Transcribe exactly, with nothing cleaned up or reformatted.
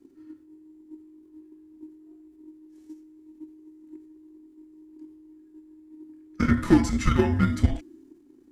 Concentrate on mental